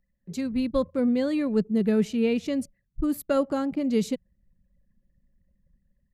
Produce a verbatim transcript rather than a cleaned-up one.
Two people familiar with negotiations who spoke on condition